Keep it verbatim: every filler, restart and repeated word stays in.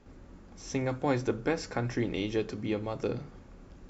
Singapore is the best country in Asia to be a mother